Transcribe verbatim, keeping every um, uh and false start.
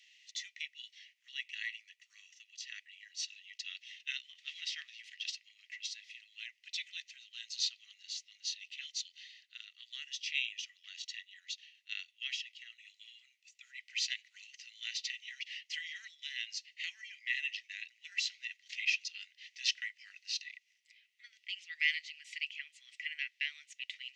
two people really guiding the growth of what's happening here in Southern Utah. Uh, I want to start with you for just a moment, Krista, if you don't mind, particularly through the lens of someone on this on the City Council. Uh, a lot has changed over the last ten years. Uh, Washington County alone, with thirty percent growth in the last ten years. Through your lens, how are you managing that, and what are some of the implications on this great part of the state? One of the things we're managing with City Council is kind of that balance between